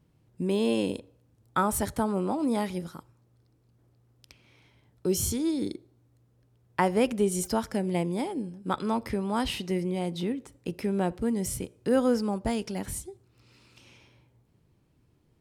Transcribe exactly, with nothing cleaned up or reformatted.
Mais à un certain moment, on y arrivera. Aussi, avec des histoires comme la mienne, maintenant que moi, je suis devenue adulte et que ma peau ne s'est heureusement pas éclaircie,